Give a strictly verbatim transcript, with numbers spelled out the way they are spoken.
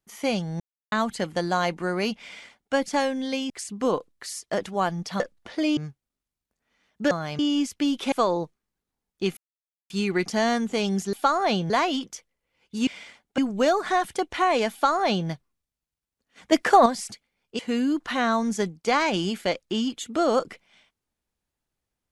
thing out of the library, but only six books at one time. Please, but please be careful. If you return things fine late, you, you will have to pay a fine. The cost is two pounds a day for each book